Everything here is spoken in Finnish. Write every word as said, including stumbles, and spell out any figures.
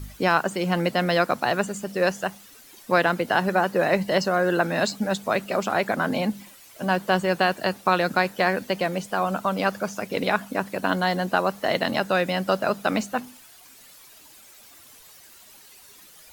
ja siihen, miten me jokapäiväisessä työssä voidaan pitää hyvää työyhteisöä yllä myös, myös poikkeusaikana, niin näyttää siltä, että, että paljon kaikkea tekemistä on, on jatkossakin ja jatketaan näiden tavoitteiden ja toimien toteuttamista.